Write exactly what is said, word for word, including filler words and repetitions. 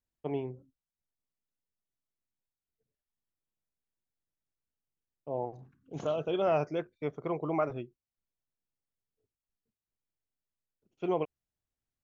صميم. اه انت تقريبا هتلاقيك فاكرهم كلهم ما عدا هي. فيلم